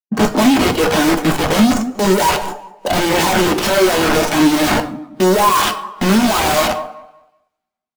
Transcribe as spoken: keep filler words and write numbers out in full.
But when you get your parents and siblings, well, yeah, and you're having to carry all of this on your own. Yeah. Meanwhile,